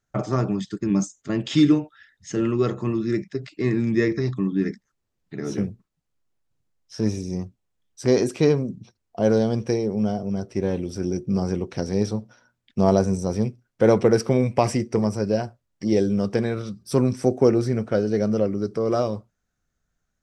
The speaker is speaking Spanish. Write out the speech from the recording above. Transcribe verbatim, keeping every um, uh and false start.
¿sabes? Como siento que es más tranquilo estar en un lugar con luz directa, que- en indirecta que con luz directa, creo yo. Sí, sí, sí, sí. Es que, es que, a ver, obviamente una, una tira de luces L E D no hace lo que hace eso, no da la sensación, pero, pero es como un pasito más allá y el no tener solo un foco de luz, sino que vaya llegando la luz de todo lado,